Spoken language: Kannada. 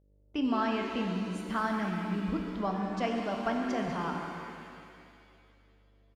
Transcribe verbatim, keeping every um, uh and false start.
ತಿಮಾಯತಿಂ ಸ್ಥಾನಂ ವಿಭುತ್ವಂ ಚೈವ ಪಂಚಧಾ